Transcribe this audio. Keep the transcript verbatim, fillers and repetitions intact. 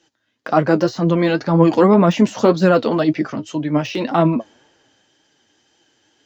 კარგად და სანდომიანად გამოიყურება, მაშინ მსხვერპლზე რატო უნდა იფიქრონ ცუდი, მაშინ ამ